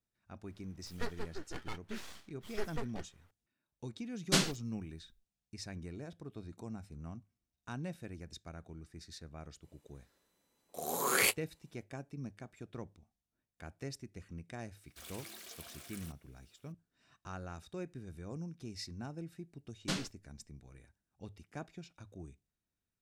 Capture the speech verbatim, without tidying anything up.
από εκείνη τη συνεδρίαση της Επιτροπής, η οποία ήταν δημόσια. Ο κύριος Γιώργος Νούλης, εισαγγελέας πρωτοδικών Αθηνών, ανέφερε για τις παρακολουθήσεις σε βάρος του Κουκουέ. Τεύτηκε κάτι με κάποιο τρόπο. Κατέστη τεχνικά εφικτό, στο ξεκίνημα τουλάχιστον, αλλά αυτό επιβεβαιώνουν και οι συνάδελφοι που το χειρίστηκαν στην πορεία, ότι κάποιος ακούει.